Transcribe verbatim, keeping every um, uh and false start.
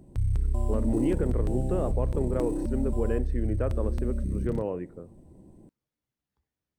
L'harmonia que en resulta aporta un grau extrem de coherència i unitat a la seva expressió melòdica.